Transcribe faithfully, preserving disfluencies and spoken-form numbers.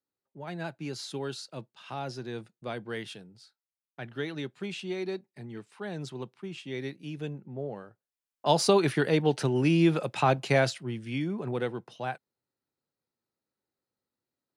Why not be a source of positive vibrations? I'd greatly appreciate it, and your friends will appreciate it even more. Also, if you're able to leave a podcast review on whatever platform